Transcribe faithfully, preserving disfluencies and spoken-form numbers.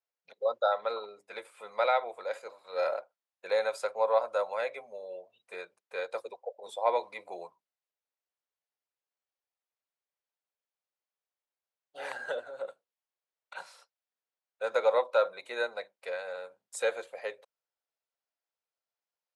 اللي هو أنت عمّال تلِف في الملعب وفي الآخر تلاقي نَفْسك مرّة واحدة مهاجم وت ت تاخد الكورة من صحابك وتجيب جون. أنت جرّبت قبل كده إنّك تسافر في حتّة